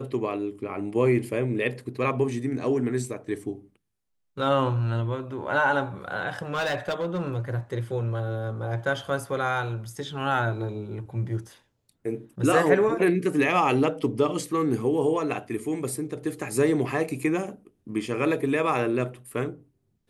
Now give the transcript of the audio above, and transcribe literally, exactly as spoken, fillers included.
اللابتوب على على الموبايل فاهم. لعبت كنت بلعب ببجي دي من اول ما نزلت على التليفون. لا انا برضو، انا انا اخر مره لعبتها برضو ما كانت على التليفون، ما, ما لعبتهاش خالص ولا على البلاي ستيشن ولا على الكمبيوتر. انت بس لا، هي هو حوار ان حلوه. انت تلعبها على اللابتوب ده اصلا هو هو اللي على التليفون، بس انت بتفتح زي محاكي كده بيشغل لك اللعبه على اللابتوب فاهم.